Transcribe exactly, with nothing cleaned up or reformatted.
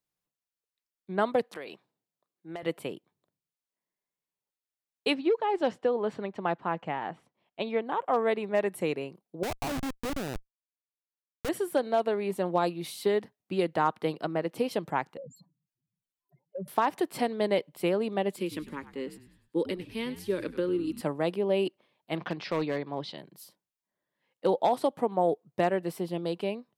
Number three, meditate. If you guys are still listening to my podcast and you're not already meditating, what are you doing? This is another reason why you should be adopting a meditation practice. A five to ten minute daily meditation practice will enhance your ability to regulate and control your emotions. It will also promote better decision making